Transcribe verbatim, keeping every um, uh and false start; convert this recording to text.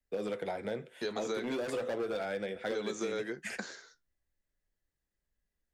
ازرق العينين يا او التنين مزاجك الازرق ابيض العينين حاجه يا من الاثنين. مزاجك